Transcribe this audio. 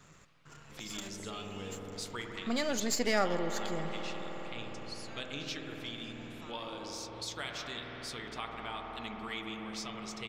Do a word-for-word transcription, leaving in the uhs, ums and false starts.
Мне нужны сериалы русские.